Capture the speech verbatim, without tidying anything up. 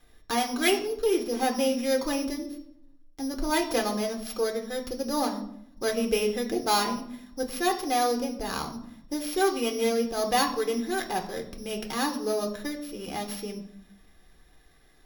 I am greatly pleased to have made your acquaintance." And the polite gentleman escorted her to the door, where he bade her good-bye with such an elegant bow that Sylvia nearly fell backward in her effort to make as low a curtsy as seemed